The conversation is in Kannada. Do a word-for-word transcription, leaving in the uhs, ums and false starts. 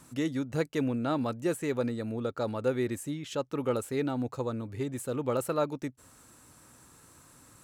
ಗೆ ಯುದ್ಧಕ್ಕೆ ಮುನ್ನ ಮದ್ಯಸೇವನೆಯ ಮೂಲಕ ಮದವೇರಿಸಿ ಶತ್ರುಗಳ ಸೇನಾಮುಖವನ್ನು ಭೇದಿಸಲು ಬಳಸಲಾಗುತ್ತಿತ್ತು.